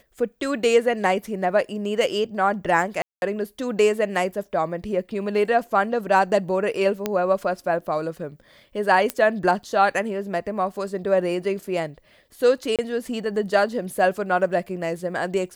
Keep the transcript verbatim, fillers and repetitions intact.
For two days and nights he never he neither ate nor drank, and during those two days and nights of torment he accumulated a fund of wrath that boded ill for whoever first fell foul of him. His eyes turned bloodshot, and he was metamorphosed into a raging fiend. So changed was he that the judge himself would not have recognized him, and the